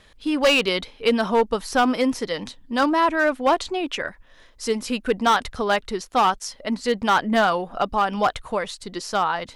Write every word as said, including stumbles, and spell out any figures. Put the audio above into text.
He waited in the hope of some incident, no matter of what nature, since he could not collect his thoughts and did not know upon what course to decide.